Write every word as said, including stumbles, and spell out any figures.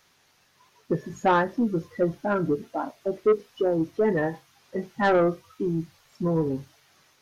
The society was co-founded by Edward J. Jenner and Harold E. Smalley.